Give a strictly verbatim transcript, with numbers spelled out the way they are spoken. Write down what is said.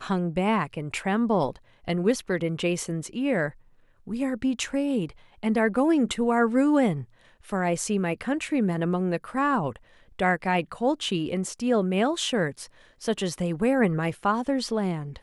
hung back and trembled and whispered in Jason's ear, "We are betrayed and are going to our ruin, for I see my countrymen among the crowd, dark-eyed Colchi in steel mail shirts, such as they wear in my father's land."